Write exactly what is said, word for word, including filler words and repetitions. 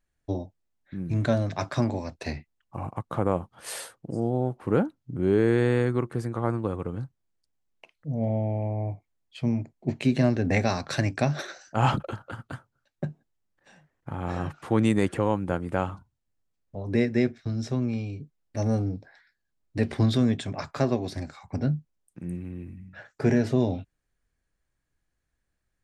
음. 인간은 악한 것 같아. 아, 악하다. 오, 그래? 왜 그렇게 생각하는 거야, 그러면? 어, 좀 웃기긴 한데 내가 악하니까? 아, 아, 본인의 경험담이다. 어, 내, 내 본성이, 나는 내 본성이 좀 악하다고 생각하거든? 음, 그래서